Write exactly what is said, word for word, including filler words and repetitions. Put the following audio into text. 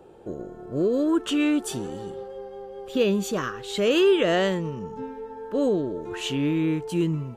吾知己，天下谁人不识君？